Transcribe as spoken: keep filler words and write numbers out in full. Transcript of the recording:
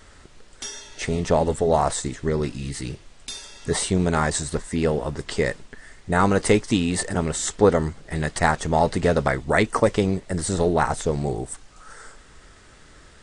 Change all the velocities, really easy. This humanizes the feel of the kit. Now I'm going to take these and I'm going to split them and attach them all together by right-clicking, and this is a lasso move.